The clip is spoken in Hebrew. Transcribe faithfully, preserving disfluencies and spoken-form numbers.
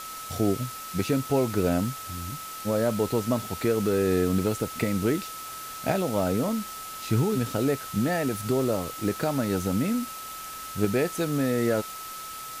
בחור בשם פול גרם, הוא היה באותו זמן חוקר באוניברסיטת קיימברידג', היה לו רעיון שהוא מחלק מאה אלף דולר לכמה יזמים, ובעצם